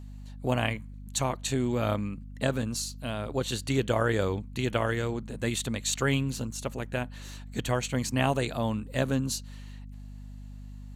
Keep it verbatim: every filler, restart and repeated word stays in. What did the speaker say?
when I talked to um, Evans, uh, which is Diodario. Diodario, they used to make strings and stuff like that, guitar strings. Now they own Evans.